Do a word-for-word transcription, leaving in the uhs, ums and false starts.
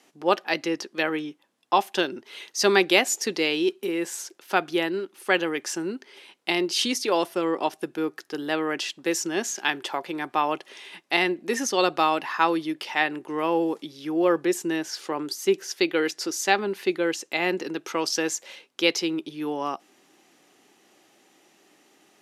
what I did very often. So my guest today is Fabienne Fredrickson, and she's the author of the book, The Leveraged Business, I'm talking about. And this is all about how you can grow your business from six figures to seven figures and in the process getting your